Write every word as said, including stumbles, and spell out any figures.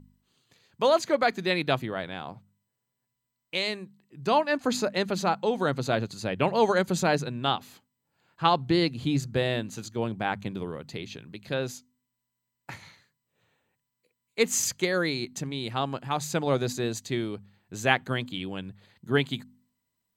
But let's go back to Danny Duffy right now. And don't emphasize, emphasize, overemphasize, I should say. Don't overemphasize enough how big he's been since going back into the rotation, because it's scary to me how how similar this is to Zach Greinke when Greinke